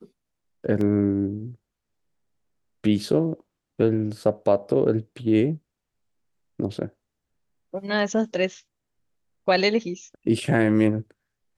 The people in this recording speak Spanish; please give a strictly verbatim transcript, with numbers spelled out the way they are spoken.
El piso, el zapato, el pie, no sé. Una de esas tres. ¿Cuál elegís? Hija de mil.